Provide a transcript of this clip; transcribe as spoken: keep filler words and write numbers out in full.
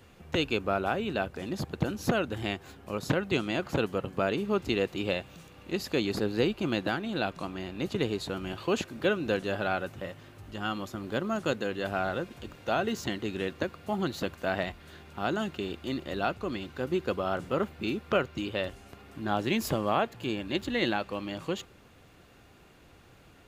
कुत्ते के बालाई इलाके निस्बतन सर्द हैं और सर्दियों में अक्सर बर्फबारी होती रहती है। इसका यूसुफजई के मैदानी इलाकों में निचले हिस्सों में खुश्क गर्म दर्जा हरारत है, जहां मौसम गर्मा का दर्जा हरारत इकतालीस सेंटीग्रेड तक पहुंच सकता है। हालांकि इन इलाकों में कभी कभार बर्फ़ भी पड़ती है। नाज़रीन, सवात के निचले इलाकों में खुश्क